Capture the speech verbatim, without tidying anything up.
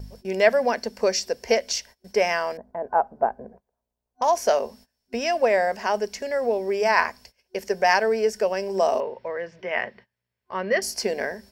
You never want to push the pitch, down, and up button. Also, be aware of how the tuner will react if the battery is going low or is dead. On this tuner,